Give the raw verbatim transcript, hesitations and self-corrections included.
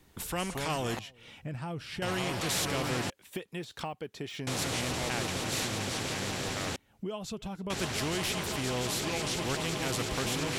from college and how Sherry discovered fitness competitions and pageants. We also talk about the joy she feels working as a personal